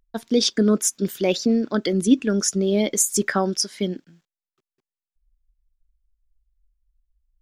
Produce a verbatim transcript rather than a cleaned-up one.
landwirtschaftlich genutzten Flächen und in Siedlungsnähe ist sie kaum zu finden.